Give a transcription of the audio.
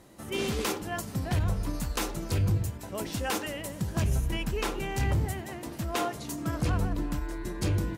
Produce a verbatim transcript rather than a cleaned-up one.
تا شب خستگی تاج محل